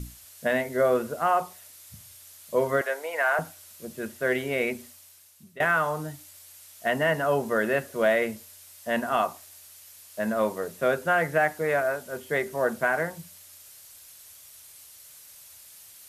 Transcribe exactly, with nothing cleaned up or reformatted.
Then it goes up over to Minas, which is thirty-eight, down, and then over this way, and up, and over. So it's not exactly a, a straightforward pattern.